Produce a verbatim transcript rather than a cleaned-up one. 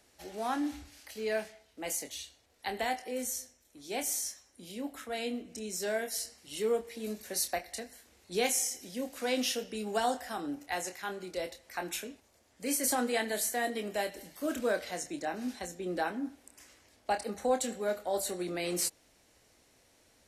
one clear message, and that is, yes, Ukraine deserves European perspective. Yes, Ukraine should be welcomed as a candidate country. This is on the understanding that good work has been done, has been done, but important work also remains.